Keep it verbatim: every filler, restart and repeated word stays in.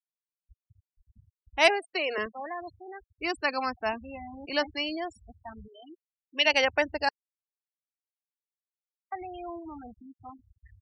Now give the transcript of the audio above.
Hey, vecina. Hola, vecina. ¿Y usted cómo está? Bien. ¿Y los niños? Están bien. Mira que yo pensé que... Salí un momentito.